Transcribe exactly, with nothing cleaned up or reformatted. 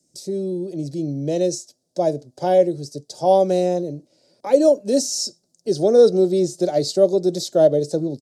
to, and he's being menaced by the proprietor, who's the tall man. And I don't, this is one of those movies that I struggle to describe. I just tell people,